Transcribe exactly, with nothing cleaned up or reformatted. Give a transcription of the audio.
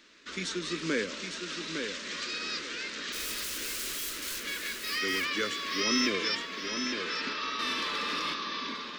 Pieces of mail. Pieces of mail. There was just one more. One more.